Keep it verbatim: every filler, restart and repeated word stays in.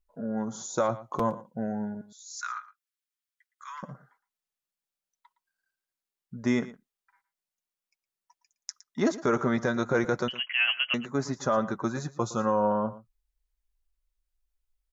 un sacco, un sacco di... Io spero che mi tenga caricato anche questi chunk, così si possono